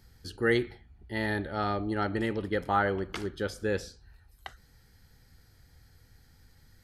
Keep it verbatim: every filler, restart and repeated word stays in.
is great, and um, you know, I've been able to get by with with just this.